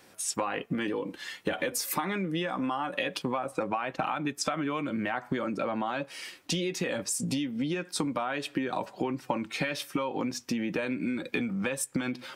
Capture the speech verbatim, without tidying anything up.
zwei Millionen. Ja, jetzt fangen wir mal etwas weiter an. Die zwei Millionen merken wir uns aber mal. Die E T Fs, die wir zum Beispiel aufgrund von Cashflow und Dividenden, Investment